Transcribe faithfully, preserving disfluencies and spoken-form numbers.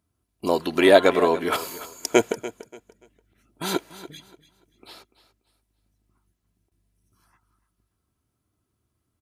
No, d'ubriaca proprio.